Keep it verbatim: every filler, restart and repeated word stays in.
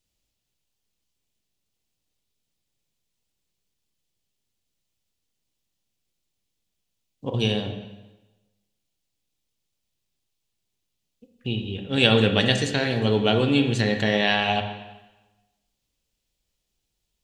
Oh ya, iya. Oh ya udah banyak sih sekarang yang baru-baru nih misalnya kayak